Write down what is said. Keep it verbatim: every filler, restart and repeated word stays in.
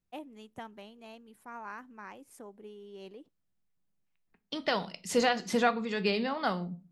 Termine também, né, me falar mais sobre ele. Então, você já, você joga o videogame ou não?